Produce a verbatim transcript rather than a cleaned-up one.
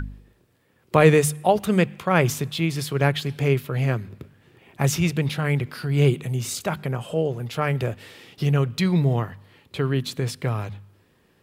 by this ultimate price that Jesus would actually pay for him, as he's been trying to create, and he's stuck in a hole and trying to, you know, do more to reach this God.